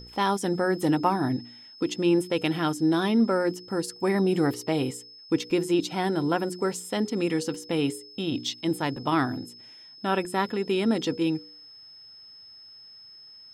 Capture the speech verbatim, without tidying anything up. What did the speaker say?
thousand birds in a barn, which means they can house nine birds per square meter of space, which gives each hen eleven square centimeters of space each inside the barns. Not exactly the image of being